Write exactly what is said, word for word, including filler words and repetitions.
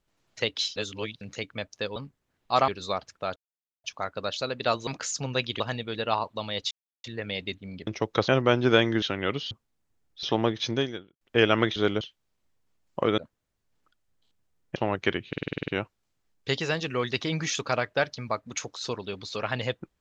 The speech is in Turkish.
tek Logic'in tek map'te olan aramıyoruz artık daha çok arkadaşlarla. Biraz zam kısmında giriyor. Hani böyle rahatlamaya, çillemeye dediğim gibi. Çok kasıyor. Bence de en güzel oynuyoruz. Ses olmak için değil, eğlenmek için güzeller. O yüzden yapmamak gerekiyor. Peki sence LoL'deki en güçlü karakter kim? Bak bu çok soruluyor bu soru. Hani hep